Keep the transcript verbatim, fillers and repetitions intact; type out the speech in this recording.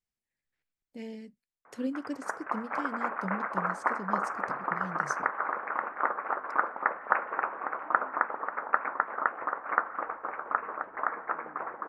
で、鶏肉で作ってみたいなと思ったんですけど、まだ作ったことないんですよ。